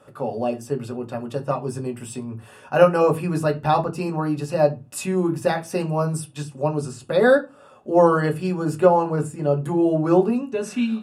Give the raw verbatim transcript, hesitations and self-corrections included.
call lightsabers at one time, which I thought was an interesting... I don't know if he was like Palpatine, where he just had two exact same ones, just one was a spare, or if he was going with, you know, dual wielding. Does he